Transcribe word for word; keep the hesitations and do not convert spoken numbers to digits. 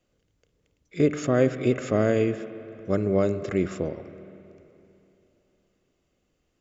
eight five eight five one one three four